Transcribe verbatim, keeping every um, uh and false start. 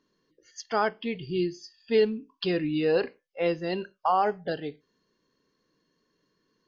Started his film career as an art director.